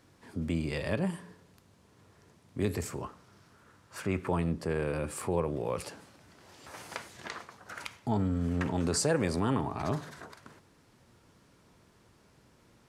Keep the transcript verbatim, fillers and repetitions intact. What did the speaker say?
Beer. Beautiful. three point four volt. On, on the service manual,